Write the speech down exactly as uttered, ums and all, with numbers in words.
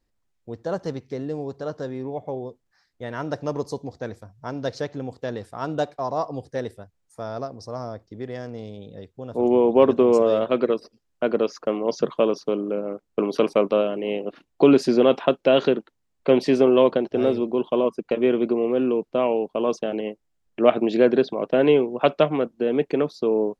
والثلاثه بيتكلموا والثلاثه بيروحوا. يعني عندك نبره صوت مختلفه، عندك شكل مختلف، عندك اراء مختلفه. فلا بصراحه كبير يعني ايقونه في الكوميديا وبرضه المصريه. هجرس هجرس كان مؤثر خالص في ال- في المسلسل ده، يعني في كل السيزونات حتى آخر كام سيزون اللي هو كانت الناس ايوه بتقول خلاص الكبير بيجي ممل وبتاع وخلاص، يعني الواحد مش قادر يسمعه تاني. وحتى أحمد مكي نفسه